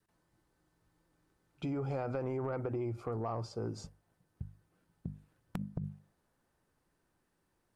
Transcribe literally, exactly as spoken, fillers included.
Do you have any remedy for louses?